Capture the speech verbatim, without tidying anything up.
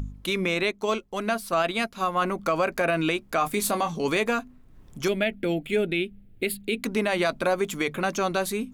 ਕੀ ਮੇਰੇ ਕੋਲ ਉਨ੍ਹਾਂ ਸਾਰੀਆਂ ਥਾਵਾਂ ਨੂੰ ਕਵਰ ਕਰਨ ਲਈ ਕਾਫ਼ੀ ਸਮਾਂ ਹੋਵੇਗਾ ਜੋ ਮੈਂ ਟੋਕੀਓ ਦੀ ਇਸ ਇੱਕ ਦਿਨਾ ਯਾਤਰਾ ਵਿੱਚ ਵੇਖਣਾ ਚਾਹੁੰਦਾ ਸੀ?